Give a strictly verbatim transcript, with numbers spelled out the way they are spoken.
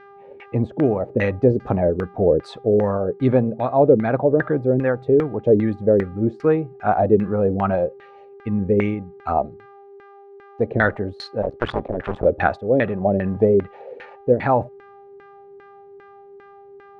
in school, if they had disciplinary reports, or even all their medical records are in there too, which I used very loosely. I didn't really want to invade um, the characters, uh, especially the characters who had passed away. I didn't want to invade their health.